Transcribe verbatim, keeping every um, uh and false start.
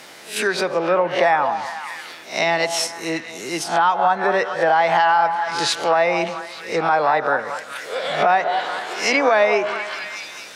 Pictures of the little gown. And it's, it, it's not one that, it, that I have displayed in my library. But anyway,